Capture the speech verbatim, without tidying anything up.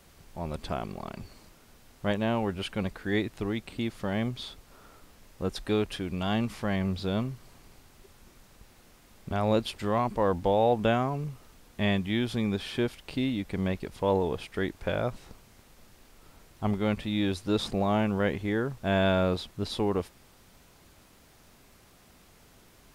on the timeline. Right now we're just going to create three keyframes. Let's go to nine frames in. Now let's drop our ball down, and using the shift key you can make it follow a straight path. I'm going to use this line right here as the sort of